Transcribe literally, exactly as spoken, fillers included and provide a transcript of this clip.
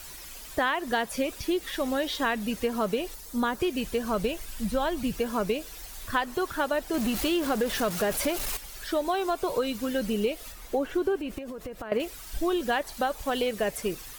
তার গাছে ঠিক সময়ে সার দিতে হবে, মাটি দিতে হবে, জল দিতে হবে, খাদ্য খাবার তো দিতেই হবে সব গাছে। সময় মতো ওইগুলো দিলে ওষুধও দিতে হতে পারে ফুল গাছ বা ফলের গাছে।